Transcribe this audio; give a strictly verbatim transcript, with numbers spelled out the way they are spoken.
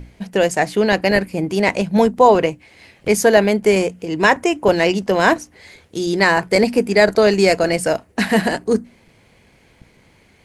Nuestro desayuno acá en Argentina es muy pobre. Es solamente el mate con alguito más y nada, tenés que tirar todo el día con eso.